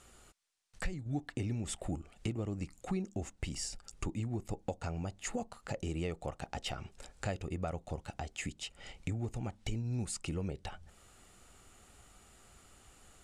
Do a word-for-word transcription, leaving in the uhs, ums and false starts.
Ka iwuok Elimu School, idwaro dhi Queen of Peace, to iwuotho okang' machuok ka irieyo korka acham, kaeto ibaro korka achwich, iwuotho matin nus kilomita.